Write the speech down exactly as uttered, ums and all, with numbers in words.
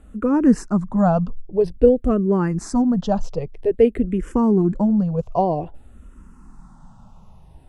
Goddess of Grub was built on lines so majestic that they could be followed only with awe.